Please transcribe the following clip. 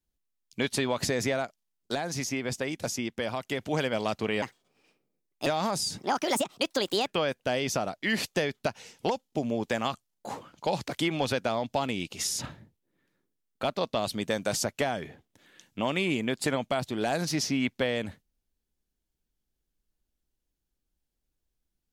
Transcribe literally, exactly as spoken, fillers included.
Nyt se juoksee siellä länsisiivestä itäsiipeen, hakee puhelimen laturia. Jahas. Joo, kyllä se. Nyt tuli tieto, että ei saada yhteyttä. Loppu muuten akku. Kohta Kimmo Setä on paniikissa. Katsotaan, miten tässä käy. No niin, nyt sinne on päästy länsisiipeen.